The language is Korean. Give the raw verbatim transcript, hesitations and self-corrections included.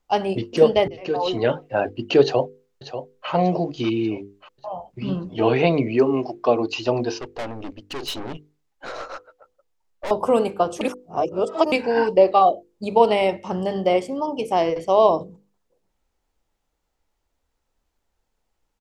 아니, 믿겨, 근데 내가 믿겨지냐? 얼마, 야, 믿겨져? 저? 한국이 어, 위- 음. 여행 위험 국가로 지정됐었다는 게 믿겨지니? 어, 그러니까 출입, 아, 이거 그리고 내가 이번에 봤는데 신문 기사에서